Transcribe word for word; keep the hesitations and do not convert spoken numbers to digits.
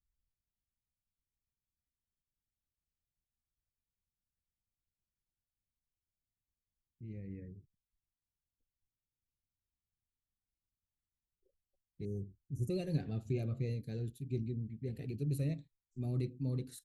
Iya, iya, iya. Oke. Di situ ada nggak mafia mafia kalau game-game yang kayak gitu biasanya mau di mau di